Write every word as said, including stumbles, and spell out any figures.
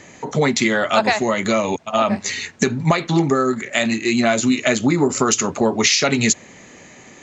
point here uh, okay. before I go. Um, okay. The Mike Bloomberg, and you know, as we as we were first to report, was shutting his